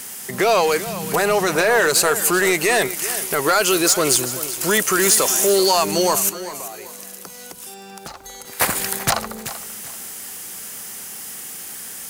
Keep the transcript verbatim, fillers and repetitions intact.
go, it went over there to start fruiting again. Now gradually this one's reproduced a whole lot more.